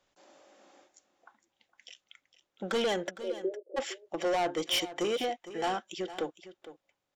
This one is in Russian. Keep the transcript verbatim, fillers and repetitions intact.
Глент Глент Влада четыре на ютуб.